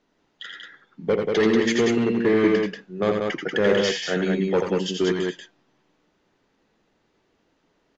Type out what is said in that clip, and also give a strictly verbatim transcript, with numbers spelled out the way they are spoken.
But the Englishmen appeared not to attach any importance to it.